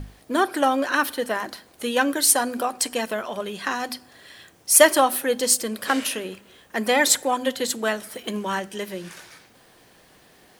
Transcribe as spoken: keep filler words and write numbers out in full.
Not long after that, the younger son got together all he had, set off for a distant country, and there squandered his wealth in wild living.